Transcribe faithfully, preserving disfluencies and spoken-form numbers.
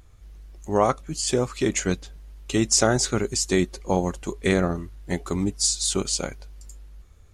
Racked with self-hatred, Kate signs her estate over to Aaron and commits suicide.